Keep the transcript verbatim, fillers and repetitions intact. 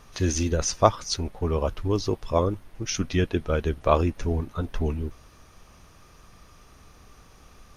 sie das Fach zum Koloratursopran und studierte bei dem Bariton Antonio.